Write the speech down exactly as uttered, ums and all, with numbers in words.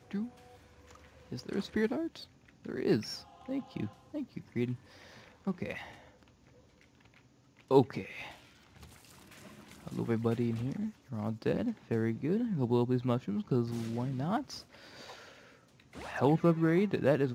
Do. Is there a spirit art? There is. Thank you. Thank you, Creed. Okay. Okay. Hello everybody in here. You're all dead. Very good. Go blow up these mushrooms, because why not? Health upgrade. That is